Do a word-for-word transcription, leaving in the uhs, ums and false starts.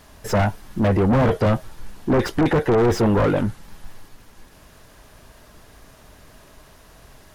medio muerto, le explica que es un golem.